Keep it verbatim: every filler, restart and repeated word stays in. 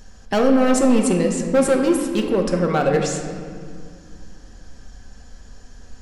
Eleanor's uneasiness was at least equal to her mother's.